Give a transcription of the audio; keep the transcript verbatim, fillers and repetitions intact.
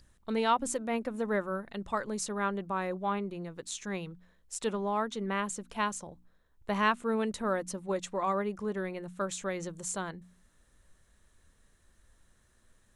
On the opposite bank of the river, and partly surrounded by a winding of its stream, stood a large and massive castle, the half-ruined turrets of which were already glittering in the first rays of the sun.